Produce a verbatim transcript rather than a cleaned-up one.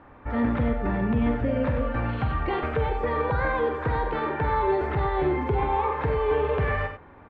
В конце планеты, как сердце молится, когда не знаю, где ты.